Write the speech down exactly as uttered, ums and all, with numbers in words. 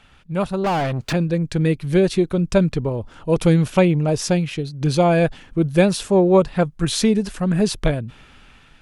not a line tending to make virtue contemptible or to inflame licentious desire would thenceforward have proceeded from his pen.